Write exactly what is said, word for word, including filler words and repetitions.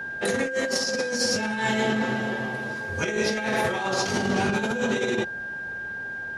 Christmas time, when Jack Frost